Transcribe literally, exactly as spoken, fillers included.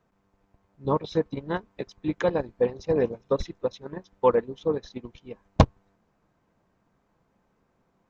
Nor-Cetina explica la diferencia de las dos situaciones por el uso de cirugía.